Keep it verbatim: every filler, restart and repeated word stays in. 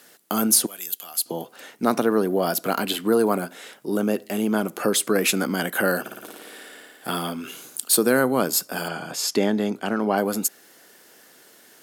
unsweaty as possible. Not that it really was, but I just really want to limit any amount of perspiration that might occur. Um, so there I was, uh, standing. I don't know why I wasn't